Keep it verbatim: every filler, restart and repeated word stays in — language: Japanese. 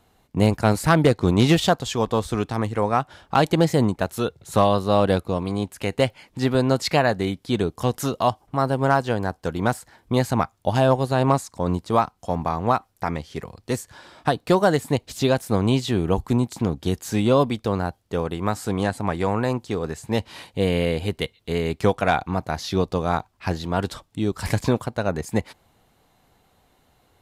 年間さんびゃくにじゅっしゃと仕事をするためひろが相手目線に立つ想像力を身につけて自分の力で生きるコツを学ぶラジオになっております。皆様おはようございます。こんにちは。こんばんは。ためひろです。はい。今日がですね、しちがつのにじゅうろくにちの月曜日となっております。皆様よんれんきゅうをですね、えー、経て、えー、今日からまた仕事が始まるという形の方がですね、